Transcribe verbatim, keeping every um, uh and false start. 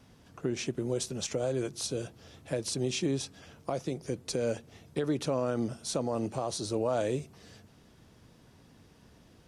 cruise ship in Western Australia that's uh, had some issues. I think that uh, every time someone passes away,